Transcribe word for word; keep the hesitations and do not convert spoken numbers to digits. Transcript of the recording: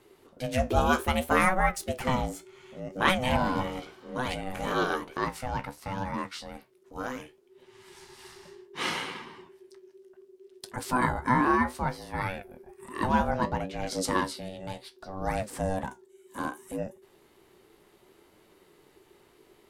Did you blow off any fireworks? Because I never did. My yeah, God. I feel like a failure, actually. Why? Our fire, our, our force is right. I went over to my buddy Jason's house. He makes great food. Uh,